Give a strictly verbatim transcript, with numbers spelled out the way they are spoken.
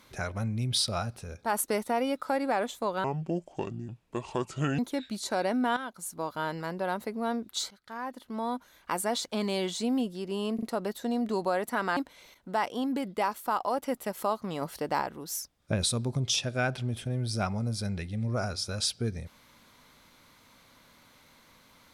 تقریبا نیم ساعته. پس بهتره یه کاری براش واقعا بکنیم، به خاطر اینکه بیچاره مغز واقعا من دارم فکر می‌کنم چقدر ما ازش انرژی میگیریم تا بتونیم دوباره تمرین و این به دفعات اتفاق میفته در روز. و حساب بکن چقدر میتونیم زمان زندگیمون رو از دست بدیم.